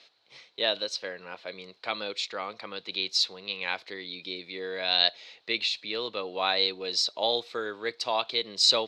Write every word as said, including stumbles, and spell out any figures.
Yeah, that's fair enough. I mean, come out strong, come out the gate swinging after you gave your uh, big spiel about why it was all for Rick Tocchet and so